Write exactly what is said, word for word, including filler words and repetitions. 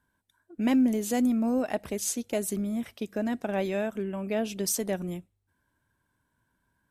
Même les animaux apprécient Casimir qui connaît par ailleurs le langage de ces derniers.